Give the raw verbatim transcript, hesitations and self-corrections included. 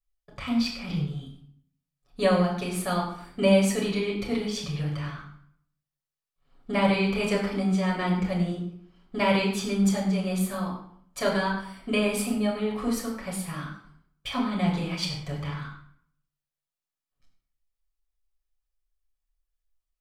탄식하리니 여호와께서 내 소리를 들으시리로다. 나를 대적하는 자 많더니 나를 치는 전쟁에서 저가 내 생명을 구속하사 평안하게 하셨도다.